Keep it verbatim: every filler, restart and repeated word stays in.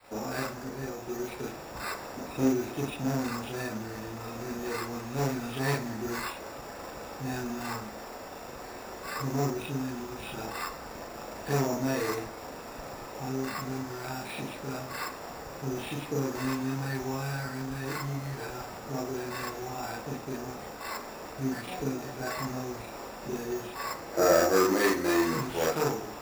So there's just known as Abner, and then the other one known as Abner Brooks. And uh, what was the name? It was uh, Ella May. I don't remember how she spelled it. It was she spelled M A Y or M A E, uh, probably M A Y, I think they were. You spelled it back in those days. Uh, her maiden name was what?